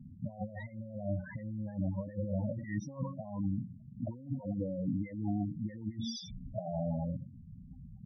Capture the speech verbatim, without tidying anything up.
and whatever. It's not um, going on the yellow, yellowish uh,